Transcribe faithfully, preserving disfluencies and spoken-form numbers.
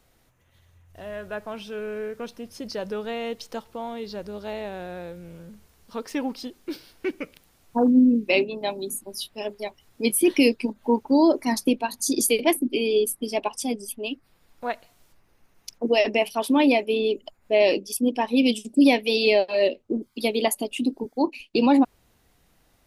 Euh, bah, quand je, quand j'étais petite, j'adorais Peter Pan et j'adorais euh, Rox et Rookie. Ah oui, bah oui, non, mais ils sont super bien. Mais tu sais que pour Coco, quand j'étais partie, je sais pas si t'étais si t'es déjà partie à Disney. Ouais. Ouais, ben franchement, il y avait ben, Disney Paris, mais du coup, il y avait, euh, il y avait la statue de Coco. Et moi, je